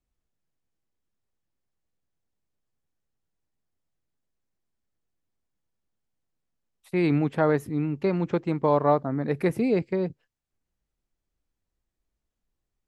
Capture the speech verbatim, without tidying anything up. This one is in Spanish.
Sí, muchas veces, y que mucho tiempo ahorrado también. Es que sí, es que